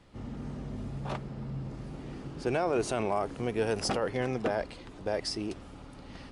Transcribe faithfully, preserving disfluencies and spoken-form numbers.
So now that it's unlocked, let me go ahead and start here in the back, the back seat.